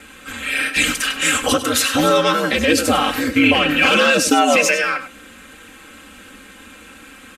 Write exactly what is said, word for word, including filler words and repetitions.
Otra sábana en esta Mañana Sábado. Sí, señor.